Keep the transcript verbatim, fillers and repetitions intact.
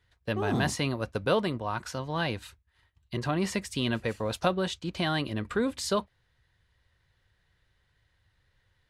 than by oh. messing with the building blocks of life. In twenty sixteen, a paper was published detailing an improved silk